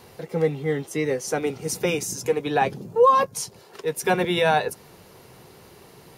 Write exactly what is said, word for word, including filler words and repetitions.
gotta come in here and see this. I mean, his face is gonna be like, what? It's gonna be, uh, it's